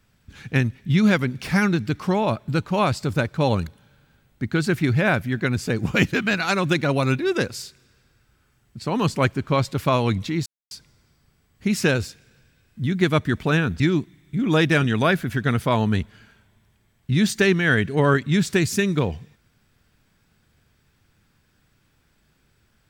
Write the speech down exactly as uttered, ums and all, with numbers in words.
And you haven't counted the, cro- the cost of that calling. Because if you have, you're going to say, wait a minute, I don't think I want to do this. It's almost like the cost of following Jesus. He says, you give up your plans. You, you lay down your life if you're going to follow me. You stay married or you stay single.